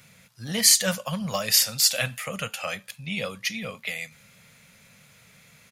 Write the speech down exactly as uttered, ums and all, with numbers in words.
List of unlicensed and prototype Neo Geo games.